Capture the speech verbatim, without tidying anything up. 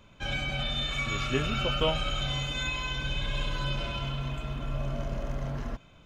Mais je l'ai vu pourtant.